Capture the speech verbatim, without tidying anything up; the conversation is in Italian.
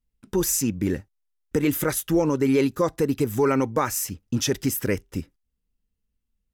Possibile, per il frastuono degli elicotteri che volano bassi in cerchi stretti.